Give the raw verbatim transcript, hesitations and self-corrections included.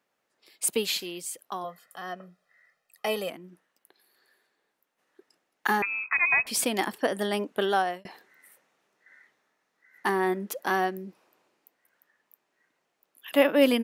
species of um, alien. Um, if you've seen it, I've put the link below. And um, I don't really know